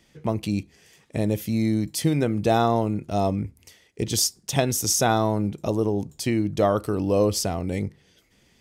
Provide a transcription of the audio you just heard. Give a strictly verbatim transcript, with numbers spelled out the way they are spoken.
monkey, and if you tune them down, um, it just tends to sound a little too dark or low sounding.